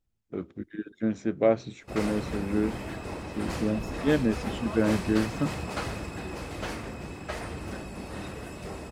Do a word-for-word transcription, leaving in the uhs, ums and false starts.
Euh, Je ne sais pas si tu connais ce jeu. C'est c'est ancien, mais c'est super intéressant.